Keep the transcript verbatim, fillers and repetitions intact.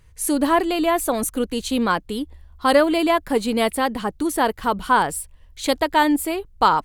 सुधारलेल्या संस्कृतीची माती, हरवलेल्या खजिन्याचा धातूसारखा भास, शतकांचे पाप.